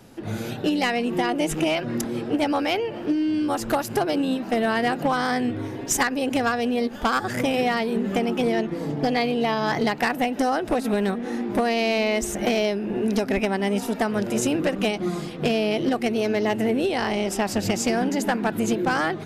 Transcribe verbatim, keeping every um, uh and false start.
I la veritat és que de moment mos costa venir, però ara quan sabien que va venir el paje, tenen que donar-li la, la carta i tot, pues bueno, pues eh, jo crec que van a disfrutar moltíssim perquè el eh, que diem l'altre dia, les associacions estan participant